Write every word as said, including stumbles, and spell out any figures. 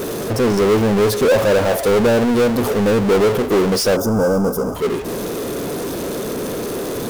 تا ازدواج اونجاست که آخر هفته ها برمیگردی خونه بابا تو قرمه سبزی مامان میکنی.